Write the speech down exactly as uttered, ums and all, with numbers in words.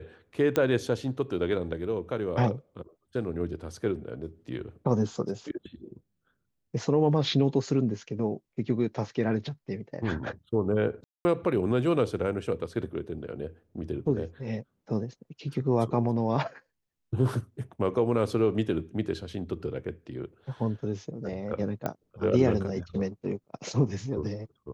携帯で写真撮ってるだけなんだけど、彼ははい。線路において助けるんだよねっていう、そうです、そうです。そういうシーン。で、そのまま死のうとするんですけど、結局助けられちゃってみたいな。うん、そうね。やっぱり同じような世代の人は助けてくれてんだよね、見てるそうでとね。すね。そうですね。結局若者は 若者はそれを見てる、見て写真撮ってるだけっていう、本当ですよね。いなんか、や、なんか、あれはリアルなんかね、な一面というか、そうですよそうね。そう